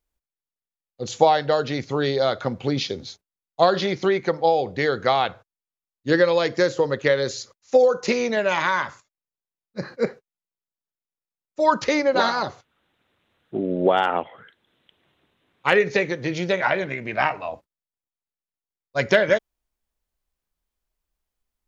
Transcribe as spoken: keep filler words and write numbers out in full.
Let's find R G three uh, completions. R G three, com oh, dear God. You're going to like this one, McKinnis. fourteen and a half. fourteen and wow. a half. Wow. I didn't think it, did you think, I didn't think it'd be that low. Like, they're, they're